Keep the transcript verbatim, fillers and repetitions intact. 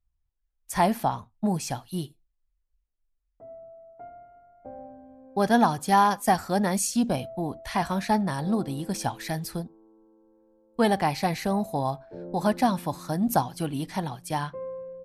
采访穆小艺。我的老家在河南西北部太行山南麓的一个小山村。为了改善生活，我和丈夫很早就离开老家，